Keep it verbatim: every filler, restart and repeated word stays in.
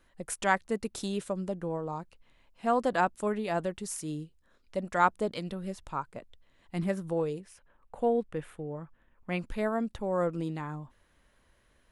extracted the key from the door lock, held it up for the other to see, then dropped it into his pocket, and his voice, cold before, rang peremptorily now.